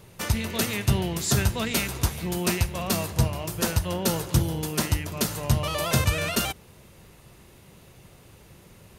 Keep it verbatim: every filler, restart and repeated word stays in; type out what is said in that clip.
Timoim nu se mojim, tu ima babe, no tu ima babe.